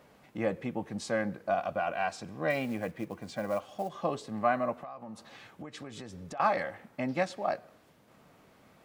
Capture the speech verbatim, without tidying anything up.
You had people concerned uh, about acid rain. You had people concerned about a whole host of environmental problems, which was just dire. And guess what?